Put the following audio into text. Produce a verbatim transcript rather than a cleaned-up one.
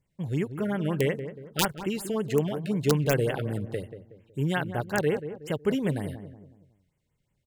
ᱦᱩᱭᱩᱜ ᱠᱟᱱᱟ ᱱᱚᱰᱮ ᱟᱨ ᱛᱤᱥ ᱦᱚᱸ ᱡᱚᱢᱟᱜ ᱜᱤᱧ ᱡᱚᱢ ᱫᱟᱲᱮᱭᱟᱜᱼᱟ ᱢᱮᱱᱛᱮ ᱤᱧᱟᱹᱜ ᱫᱟᱠᱟ ᱨᱮ ᱪᱟᱯᱲᱤ ᱢᱮᱱᱟᱭᱟ᱾